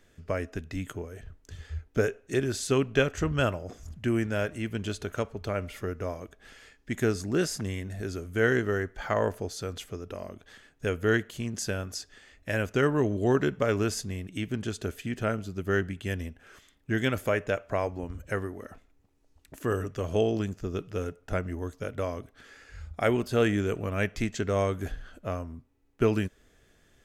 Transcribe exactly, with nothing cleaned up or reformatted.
bite the decoy. But it is so detrimental doing that even just a couple times for a dog, because listening is a very, very powerful sense for the dog. They have very keen sense. And if they're rewarded by listening, even just a few times at the very beginning, you're going to fight that problem everywhere for the whole length of the, the time you work that dog. I will tell you that when I teach a dog um, building